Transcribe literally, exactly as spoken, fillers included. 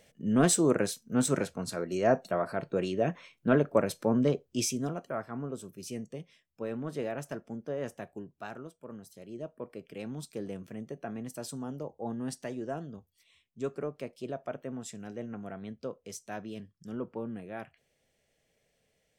No es su, res- no es su responsabilidad trabajar tu herida, no le corresponde, y si no la trabajamos lo suficiente, podemos llegar hasta el punto de hasta culparlos por nuestra herida porque creemos que el de enfrente también está sumando o no está ayudando. Yo creo que aquí la parte emocional del enamoramiento está bien, no lo puedo negar.